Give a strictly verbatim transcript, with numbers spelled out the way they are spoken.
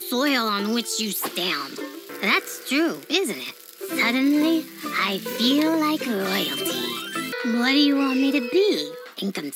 soil on which you stand. That's true, isn't it? Suddenly, I feel like royalty. What do you want me to be? Income